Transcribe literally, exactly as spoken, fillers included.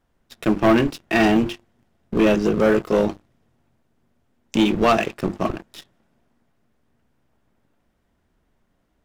component, and we have the vertical B Y component.